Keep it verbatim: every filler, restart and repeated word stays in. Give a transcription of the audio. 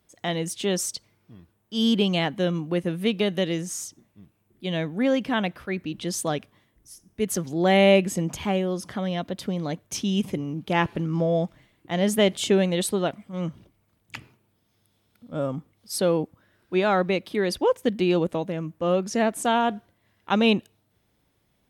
and is just mm. eating at them with a vigor that is, you know, really kind of creepy, just like bits of legs and tails coming up between like teeth and gap and maw. And as they're chewing, they just look like, hmm. Um, so we are a bit curious. What's the deal with all them bugs outside? I mean,